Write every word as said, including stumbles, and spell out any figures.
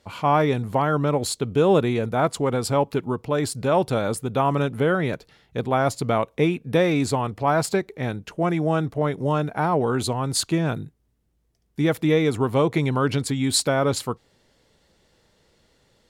high environmental stability, and that's what has helped it replace Delta as the dominant variant. It lasts about eight days on plastic and twenty-one point one hours on skin. The F D A is revoking emergency use status for